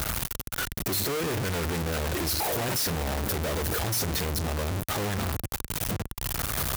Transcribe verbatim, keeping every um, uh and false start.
The story of Minervina is quite similar to that of Constantine's mother, Helena.